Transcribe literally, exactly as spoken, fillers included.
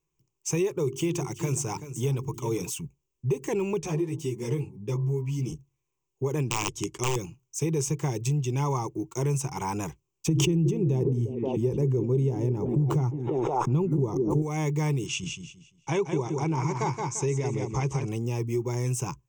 sai ya ɗauke ta a kansa ya nufi ƙauyensu. Dukkanin mutane da ke garin dabbobi ne, waɗanda ke ƙauyen sai da suka jinjina wa ƙoƙarinsa a ranar. Cikin jin daɗi ya ɗaga murya yana kuka, nan kuwa kowa ya gane shi. Ai kuwa ana haka sai ga mai fatar nan ya biyo bayansa